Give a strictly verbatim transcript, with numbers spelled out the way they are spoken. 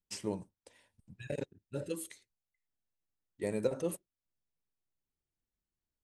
برشلونة. ده ده طفل، يعني ده طفل.